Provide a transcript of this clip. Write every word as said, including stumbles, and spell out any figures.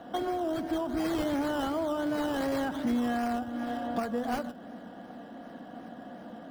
يموت فيها ولا يحيا قد